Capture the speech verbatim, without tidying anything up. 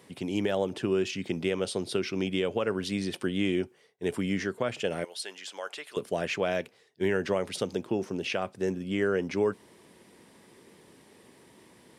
You can email them to us. You can D M us on social media, whatever's easiest for you. And if we use your question, I will send you some Articulate Fly swag. And we're drawing for something cool from the shop at the end of the year. And George,